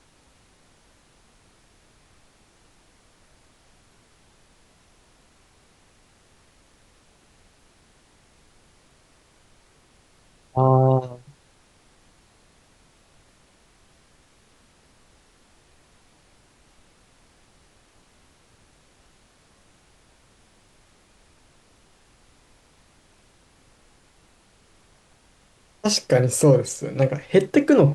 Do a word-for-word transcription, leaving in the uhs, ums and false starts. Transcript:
ああ、確かにそうです。なんか減ってくのっ